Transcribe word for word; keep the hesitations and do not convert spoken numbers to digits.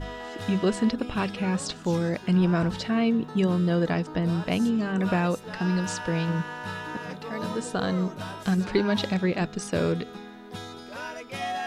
If you've listened to the podcast for any amount of time, you'll know that I've been banging on about coming of spring, the return of the sun on pretty much every episode